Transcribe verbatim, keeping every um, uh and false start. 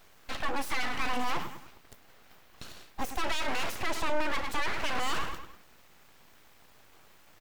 आपको भी सलाम करेंगे। उसके बाद नेक्स्ट क्वेश्चन में बच्चों हमें